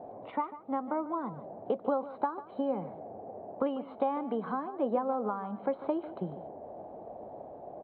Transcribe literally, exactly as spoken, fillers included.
Track number one. It will stop here. Please stand behind the yellow line for safety.